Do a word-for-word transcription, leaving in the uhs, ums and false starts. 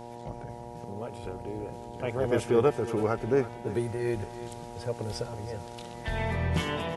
We might just have to do that. Thank you very much. If it's filled up, that's what we'll have to do. The B dude is helping us out again.